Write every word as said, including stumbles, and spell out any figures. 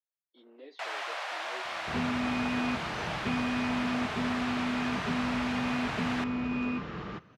Il naît sur les versions